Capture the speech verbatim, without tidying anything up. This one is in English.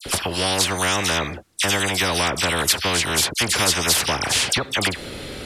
the walls around them, and they're going to get a lot better exposures because of the splash. Yep.